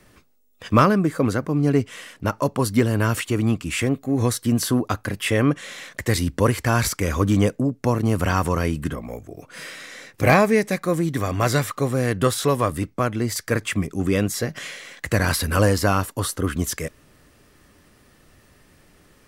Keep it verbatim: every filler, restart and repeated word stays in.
Málem bychom zapomněli na opozdilé návštěvníky šenků, hostinců a krčem, kteří po rychtářské hodině úporně vrávorají k domovu. Právě takoví dva mazavkové doslova vypadli z krčmy u Věnce, která se nalézá v Ostrožnické